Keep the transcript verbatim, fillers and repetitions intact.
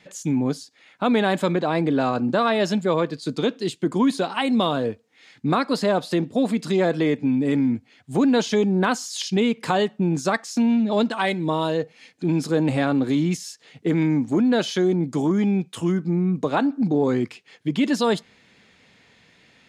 setzen muss, haben ihn einfach mit eingeladen. Daher sind wir heute zu dritt. Ich begrüße einmal Markus Herbst, den Profi-Triathleten im wunderschönen, nass, schneekalten Sachsen und einmal unseren Herrn Ries im wunderschönen, grün, trüben Brandenburg. Wie geht es euch?